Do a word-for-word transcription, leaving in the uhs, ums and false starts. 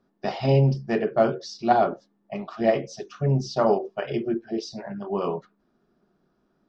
the hand that evokes love and creates a twin soul for every person in the world.